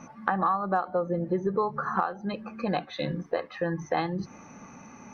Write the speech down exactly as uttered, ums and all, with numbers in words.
I'm all about those invisible cosmic connections that transcend